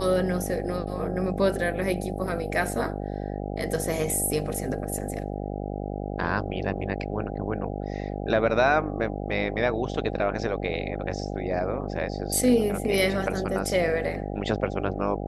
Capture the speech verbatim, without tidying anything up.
no, sé, no, no me puedo traer los equipos a mi casa, entonces es cien por ciento presencial. Ah, mira, mira, qué bueno, qué bueno. La verdad, me, me, me da gusto que trabajes en lo que, en lo que has estudiado. O sea, eso es, yo Sí, creo sí, que es muchas bastante personas, chévere. muchas personas no